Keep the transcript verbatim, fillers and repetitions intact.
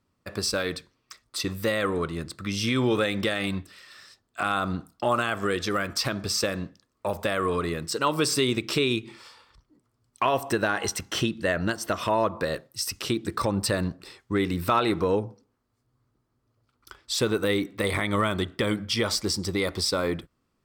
episode to their audience, because you will then gain, um, on average, around ten percent of their audience. And obviously the key after that is to keep them. That's the hard bit, is to keep the content really valuable so that they, they hang around. They don't just listen to the episode